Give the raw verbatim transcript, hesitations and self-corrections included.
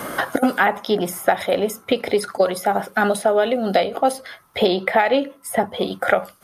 რომ ადგილის სახელის, ფიქრის კორის ამოსავალი უნდა იყოს „ფეიქარი“, „საფეიქრო“.